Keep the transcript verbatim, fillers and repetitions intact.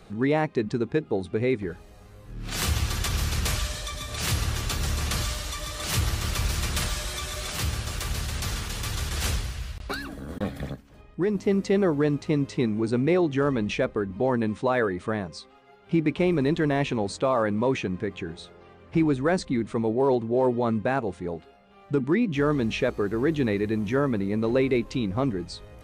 reacted to the pitbull's behavior. Rin Tin Tin or Rin Tin Tin was a male German shepherd born in Fliery, France. He became an international star in motion pictures. He was rescued from a World War One battlefield. The breed German Shepherd originated in Germany in the late eighteen hundreds.